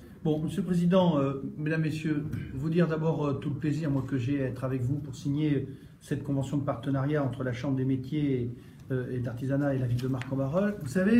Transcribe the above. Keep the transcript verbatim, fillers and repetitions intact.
Bon, Monsieur le Président, euh, Mesdames, Messieurs, vous dire d'abord euh, tout le plaisir moi, que j'ai à être avec vous pour signer cette convention de partenariat entre la Chambre des métiers euh, et d'artisanat et la ville de Marcq-en-Barœul. Vous savez,